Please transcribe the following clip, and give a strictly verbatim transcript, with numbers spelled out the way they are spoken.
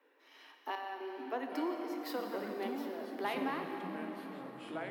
Um, wat ik doe, is ik zorg dat ik mensen blij maak.